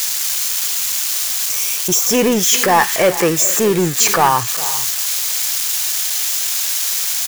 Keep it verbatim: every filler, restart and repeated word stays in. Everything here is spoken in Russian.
Истеричка, это истеричка.